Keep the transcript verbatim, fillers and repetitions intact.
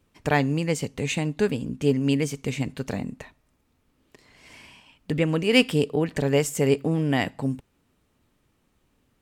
tra il millesettecentoventi e il millesettecentotrenta. Dobbiamo dire che oltre ad essere un compositore